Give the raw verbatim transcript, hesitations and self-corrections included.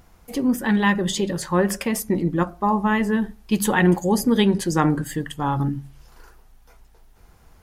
Die Befestigungsanlage besteht aus Holzkästen in Blockbauweise, die zu einem großen Ring zusammengefügt waren.